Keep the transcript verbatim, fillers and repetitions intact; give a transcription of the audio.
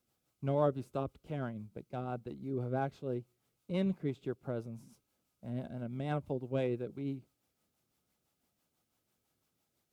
nor have you stopped caring, but God, that you have actually increased your presence in, in a manifold way that we